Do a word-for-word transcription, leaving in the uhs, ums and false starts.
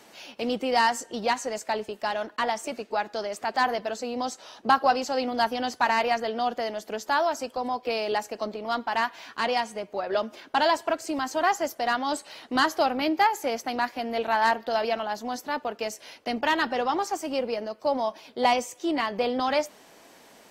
emitidas y ya se descalificaron a las siete y cuarto de esta tarde, pero seguimos bajo aviso de inundaciones para áreas del norte de nuestro estado, así como que las que continúan para áreas de pueblo. Para las próximas horas esperamos más tormentas. Esta imagen del radar todavía no las muestra porque es temprana, pero vamos a seguir viendo cómo la esquina del noreste